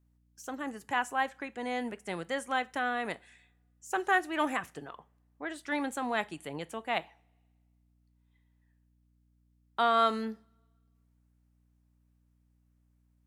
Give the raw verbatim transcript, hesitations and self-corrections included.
sometimes it's past lives creeping in, mixed in with this lifetime. And sometimes we don't have to know. We're just dreaming some wacky thing. It's okay. Um,